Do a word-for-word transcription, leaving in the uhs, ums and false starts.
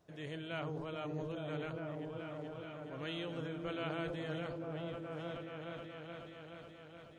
يهده الله فلا مضل له ومن يضلل فلا هادي له